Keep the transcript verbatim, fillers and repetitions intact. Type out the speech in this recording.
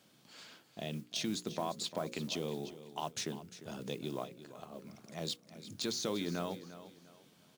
and choose the Bob, Spike, and Joe option uh, that you like. Um, as just so you know,